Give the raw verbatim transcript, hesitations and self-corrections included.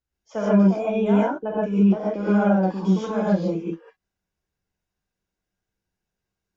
Segons ella, l'activitat té un elevat consum energètic.